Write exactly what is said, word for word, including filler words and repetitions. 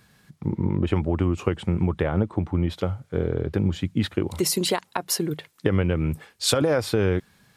hvis jeg må bruge det udtryk, sådan moderne komponister, øh, den musik, I skriver? Det synes jeg absolut. Jamen, øh, så lad os øh,